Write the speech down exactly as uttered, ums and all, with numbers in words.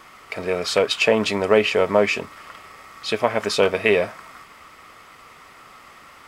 candela, so it's changing the ratio of motion. So if I have this over here,